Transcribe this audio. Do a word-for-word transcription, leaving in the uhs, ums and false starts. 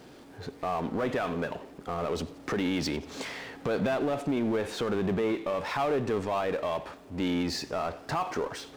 um, right down the middle. Uh, that was pretty easy. But that left me with sort of the debate of how to divide up these uh, top drawers.